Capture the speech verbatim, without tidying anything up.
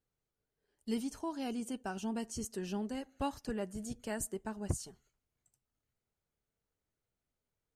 Les vitraux réalisés par Jean-Baptiste Jandet portent la dédicace des paroissiens.